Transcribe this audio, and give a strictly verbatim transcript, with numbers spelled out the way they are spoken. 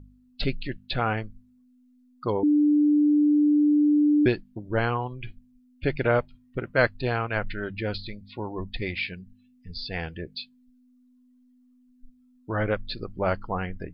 take your time, go a bit round, pick it up, put it back down after adjusting for rotation, and sand it right up to the black line that